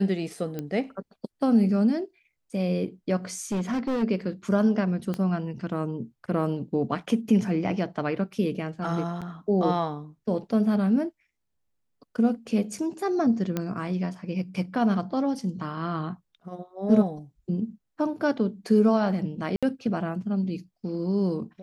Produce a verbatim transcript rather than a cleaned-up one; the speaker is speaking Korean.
들이 있었는데. 어떤 의견은 이제 역시 사교육의 그 불안감을 조성하는 그런 그런 뭐 마케팅 전략이었다 막 이렇게 얘기한 사람도 아, 있고 아, 또 어떤 사람은 그렇게 칭찬만 들으면 아이가 자기 객관화가 떨어진다. 그런 어, 평가도 들어야 된다. 이렇게 말하는 사람도 있고